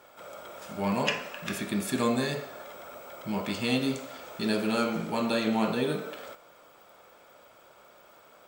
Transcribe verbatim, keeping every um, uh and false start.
Why not? If it can fit on there, it might be handy. You never know, one day you might need it.